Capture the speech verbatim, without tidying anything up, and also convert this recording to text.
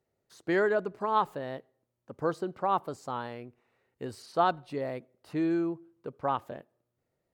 Spirit of the prophet, the person prophesying, is subject to the prophet.